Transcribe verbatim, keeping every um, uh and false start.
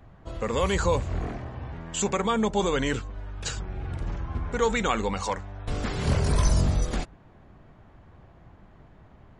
Perdón, hijo. Superman no pudo venir. Pero vino algo mejor.